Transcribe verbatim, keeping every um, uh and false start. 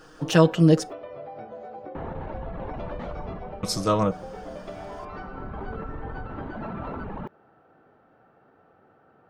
началото на експеримента. Създаване.